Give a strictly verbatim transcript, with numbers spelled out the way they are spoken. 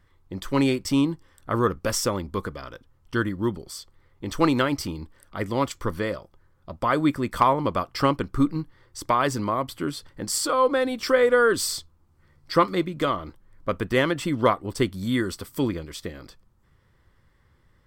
In twenty eighteen, I wrote a best-selling book about it, Dirty Rubles. In twenty nineteen, I launched Prevail, a bi-weekly column about Trump and Putin, spies and mobsters, and so many traitors. Trump may be gone, but the damage he wrought will take years to fully understand.